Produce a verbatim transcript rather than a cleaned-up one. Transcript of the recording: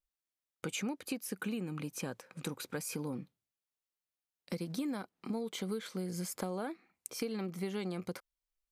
«Почему птицы клином летят?» — вдруг спросил он. Регина молча вышла из-за стола, сильным движением подхватила